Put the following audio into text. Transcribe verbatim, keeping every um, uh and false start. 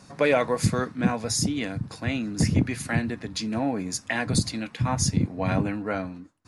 Biographer Malvasia claims he befriended the Genoese Agostino Tassi while in Rome.